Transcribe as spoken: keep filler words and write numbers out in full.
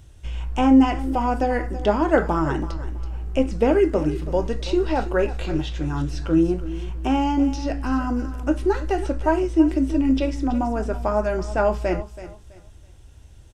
And that father-daughter bond. It's very believable. The two have great chemistry on screen, and um, it's not that surprising considering Jason Momoa is a father himself, and